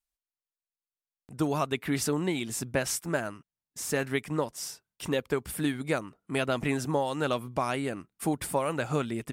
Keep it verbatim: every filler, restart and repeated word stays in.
Då hade Chris O'Neills best man, Cedric Knotts, knäppt upp flugan medan prins Manuel av Bayern fortfarande höll i ett